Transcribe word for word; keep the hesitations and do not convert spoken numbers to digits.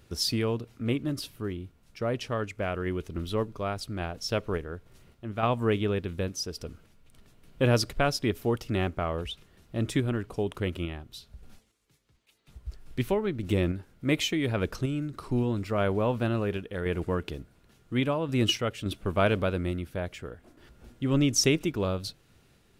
The sealed, maintenance-free, dry charge battery with an absorbed glass mat separator and valve-regulated vent system. It has a capacity of fourteen amp hours and two hundred cold cranking amps. Before we begin, make sure you have a clean, cool, and dry, well-ventilated area to work in. Read all of the instructions provided by the manufacturer. You will need safety gloves,